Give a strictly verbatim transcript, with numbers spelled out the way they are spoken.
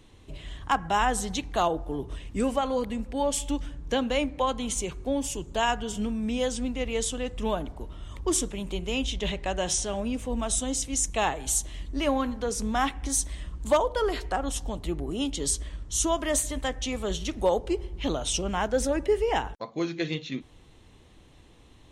a base de cálculo e o valor do imposto também podem ser consultados no mesmo endereço eletrônico. O superintendente de Arrecadação e Informações Fiscais, Leônidas Marques, volta a alertar os contribuintes sobre as tentativas de golpe relacionadas ao I P V A. Uma coisa que a gente